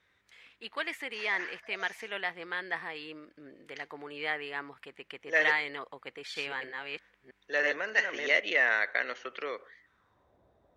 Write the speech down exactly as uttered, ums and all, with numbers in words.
¿Y cuáles serían, este Marcelo, las demandas ahí de la comunidad, digamos, que te, que te traen de... o, o que te llevan sí. a ver? La demanda diaria acá nosotros